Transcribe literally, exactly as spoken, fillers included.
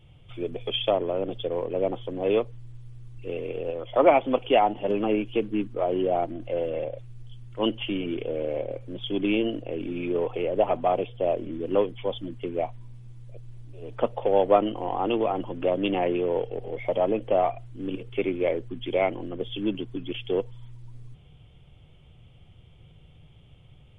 sida dhuxushaal lagana jaro lagana sameeyo xogahaas markii aan helnay kadib ayaan runtii mas-uuliyiin iyo hay-adaha baarista iyo law enforcementiga ka kooban oo anigu aan hogaaminayo oo xeraalinta militariga ay ku jiraan oo nabad sugidda ku jirto